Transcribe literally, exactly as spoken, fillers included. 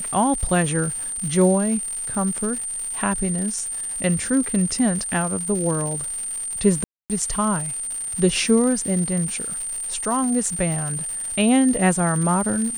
all pleasure, joy, comfort, happiness, and true content out of the world. 'Tis the greatest tie, the surest indenture, strongest band, and, as our modern